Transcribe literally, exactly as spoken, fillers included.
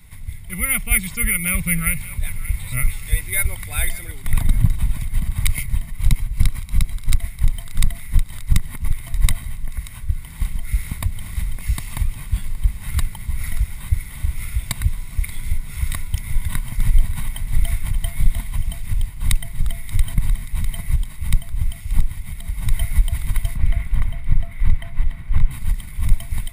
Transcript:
If we don't have flags, we still get a medal thing, right? Yeah. All right. And if you have no flags, somebody will.